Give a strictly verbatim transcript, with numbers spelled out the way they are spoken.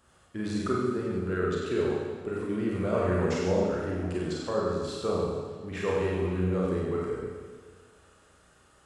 It is a good thing the bear is killed, but if we leave him out here much longer, he will get as hard as a stone. We shall be able to do nothing with him.